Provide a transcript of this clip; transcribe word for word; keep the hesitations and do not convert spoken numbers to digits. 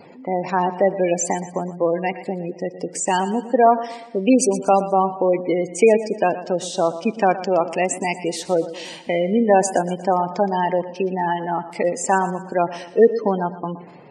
Tehát ebből a szempontból megkönnyítettük számukra. Bízunk abban, hogy céltudatosak, kitartóak lesznek, és hogy mindazt, amit a tanárok kínálnak számukra öt hónapon